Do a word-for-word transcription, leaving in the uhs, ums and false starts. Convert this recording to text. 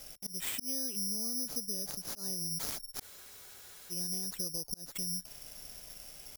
and the sheer enormous abyss of silence. The unanswerable question.